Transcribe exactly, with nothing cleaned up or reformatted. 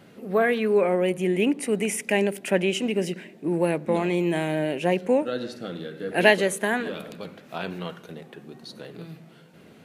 Were you already linked to this kind of tradition because you, you were born no. in uh, Jaipur? Rajasthan, yeah. Jaipur, Rajasthan? But, yeah, but I'm not connected with this kind mm. of